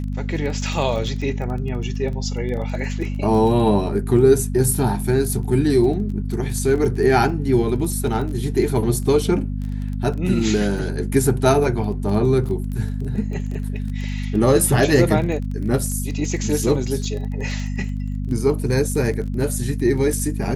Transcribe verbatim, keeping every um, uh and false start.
فاكر يا اسطى جي تي اي تمانية وجي تي اي مصرية والحاجات دي. اه كل اس يسطا عارفين كل يوم تروح السايبر تلاقيه عندي. والله بص انا عندي جي تي اي خمستاشر، هات ال- الكيسه بتاعتك واحطها لك وبتاع. اللي هو لسه عادي، هي مشكلة مع ان كانت نفس جي تي اي ستة لسه ما بالظبط نزلتش يعني. بالظبط، لا لسه هي كانت نفس جي تي اي فايس سيتي